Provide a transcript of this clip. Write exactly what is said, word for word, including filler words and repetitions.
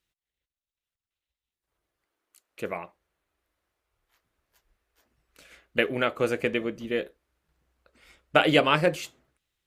Che va. Beh, una cosa che devo dire... Beh, Yamaha ci-